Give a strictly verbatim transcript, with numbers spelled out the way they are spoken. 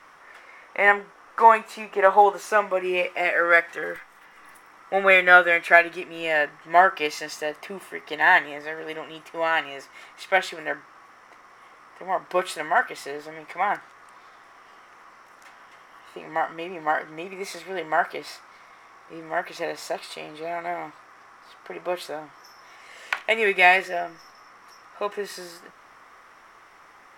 And I'm going to get a hold of somebody at Erector one way or another and try to get me a Marcus instead of two freaking Anyas. I really don't need two Anyas, especially when they're they're more butch than Marcuses. I mean, come on. I think Mar maybe Mar maybe this is really Marcus. Maybe Marcus had a sex change. I don't know. It's pretty butch though. Anyway, guys, um, hope this is